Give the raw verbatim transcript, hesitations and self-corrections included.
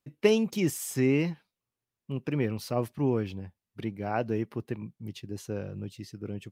Tem que ser um primeiro, um salve para o hoje, né. Obrigado aí por ter me tido essa notícia durante o